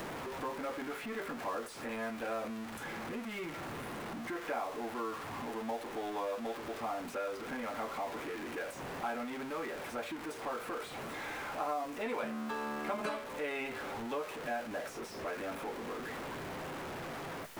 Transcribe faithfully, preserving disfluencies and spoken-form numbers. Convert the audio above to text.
broken up into a few different parts, and um, maybe drift out over over multiple uh, multiple times, as depending on how complicated it gets. I don't even know yet, because I shoot this part first. Um, anyway, coming up, a look at Nexus by Dan Fogelberg.